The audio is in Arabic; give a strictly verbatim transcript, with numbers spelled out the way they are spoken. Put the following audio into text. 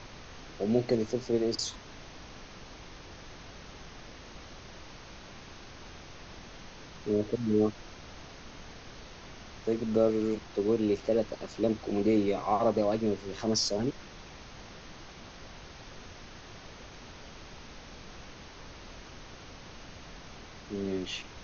وممكن الفلفل الاسود. تقدر تقول لي ثلاث افلام كوميديه عربي او اجنبي في خمس ثواني؟ ماشي.